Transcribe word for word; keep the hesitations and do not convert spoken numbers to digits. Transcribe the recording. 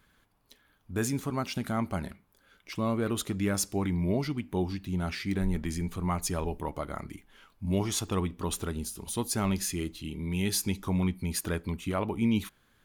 Dezinformačné kampane. Členovia ruskej diaspory môžu byť použití na šírenie dezinformácií alebo propagandy. Môže sa to robiť prostredníctvom sociálnych sietí, miestnych komunitných stretnutí alebo iných.